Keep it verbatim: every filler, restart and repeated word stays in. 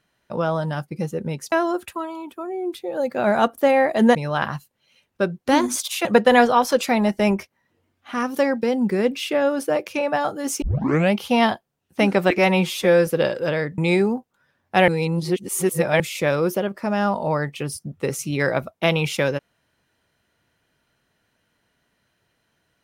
well enough because it makes oh of twenty twenty-two like are up there, and then you laugh. But best show. But then I was also trying to think, have there been good shows that came out this year? And I can't think of like any shows that are, that are new. I don't mean shows that have come out or just this year of any show that